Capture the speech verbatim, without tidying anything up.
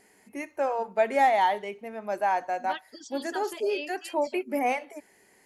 थी तो बढ़िया यार, देखने में मज़ा आता था। बट उस मुझे तो हिसाब से उसकी एक जो चीज़ छोटी बहन थी